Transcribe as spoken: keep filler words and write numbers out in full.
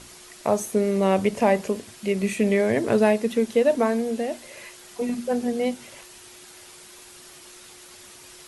aslında bir title diye düşünüyorum. Özellikle Türkiye'de ben de. O yüzden hani